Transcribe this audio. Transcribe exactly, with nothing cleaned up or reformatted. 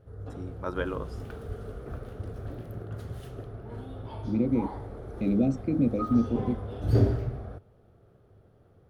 Sí, más veloz. Mira que en el básquet me parece un deporte